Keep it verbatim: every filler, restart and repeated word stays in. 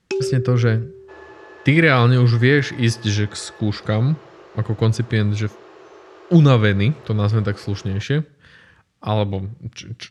presne to, že ty reálne už vieš ísť že k skúškam ako koncipient, že unavený, to nazvem tak slušnejšie, alebo č- č-